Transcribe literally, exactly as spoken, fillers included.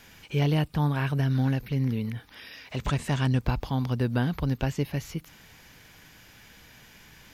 et aller attendre ardemment la pleine lune. Elle préféra ne pas prendre de bain pour ne pas s'effacer.